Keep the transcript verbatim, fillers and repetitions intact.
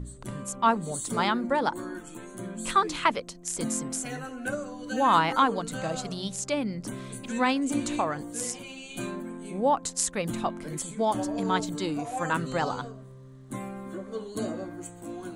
I want my umbrella. Can't have it, said Simpson. Why, I want to go to the East End. It rains in torrents. What, screamed Hopkins, what am I to do for an umbrella?